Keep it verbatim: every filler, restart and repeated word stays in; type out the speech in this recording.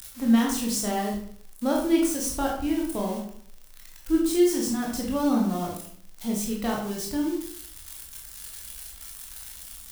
The Master said, "Love makes a spot beautiful. Who chooses not to dwell on love has heaped out wisdom?"